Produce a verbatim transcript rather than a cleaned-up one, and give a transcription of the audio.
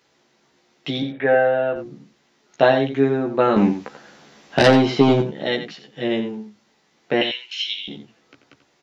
Tiger Tigerbalm Hygin X and Pansy